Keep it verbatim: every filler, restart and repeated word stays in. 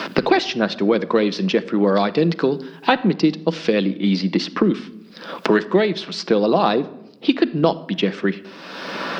The question as to whether Graves and Jeffrey were identical admitted of fairly easy disproof, for if Graves was still alive, he could not be Jeffrey.